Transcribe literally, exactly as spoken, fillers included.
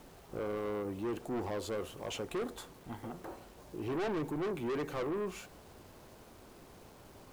երկու հազար աշակերտ, հիմա մենք ունենք երեք հարյուր